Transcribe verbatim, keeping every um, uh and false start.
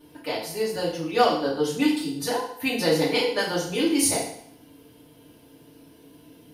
Aquests des de juliol de dos mil quinze fins a gener de dos mil disset.